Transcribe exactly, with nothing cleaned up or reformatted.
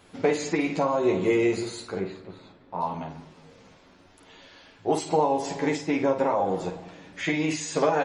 Pestītāja Jēzus Kristus. Āmen. Uzklausi, kristīgā draudze, šīs svētības